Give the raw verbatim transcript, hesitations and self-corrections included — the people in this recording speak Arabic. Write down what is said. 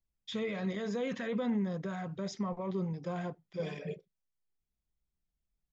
شيء يعني زي تقريبا دهب، بسمع برضو ان دهب.